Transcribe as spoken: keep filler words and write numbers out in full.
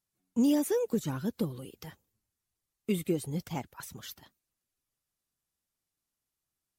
Niyazın qucağı dolu idi. Üz-gözünü tər basmışdı.